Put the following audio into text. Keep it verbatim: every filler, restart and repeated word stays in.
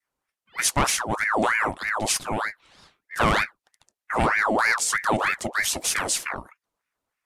especially around industry, that you really want to go on to be successful.